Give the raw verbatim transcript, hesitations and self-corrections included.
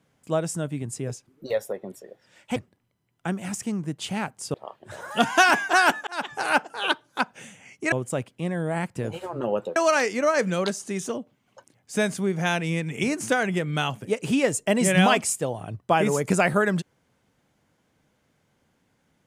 let us know if you can see us. Yes, they can see us. Hey, I'm asking the chat. So you know, it's like interactive. They don't know what they're. You know what I? You know what I've noticed, Cecil? Since we've had Ian, Ian's starting to get mouthy. Yeah, he is, and his you know? mic's still on, by He's, the way, because I heard him.